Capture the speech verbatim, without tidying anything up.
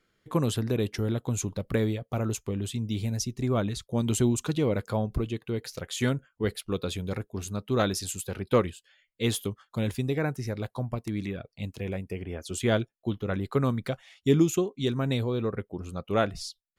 reconoce el derecho de la consulta previa para los pueblos indígenas y tribales cuando se busca llevar a cabo un proyecto de extracción o explotación de recursos naturales en sus territorios. Esto con el fin de garantizar la compatibilidad entre la integridad social, cultural y económica y el uso y el manejo de los recursos naturales.